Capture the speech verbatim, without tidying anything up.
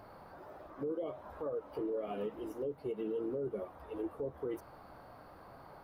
Murdoch Park and Ride is located in Murdoch and incorporates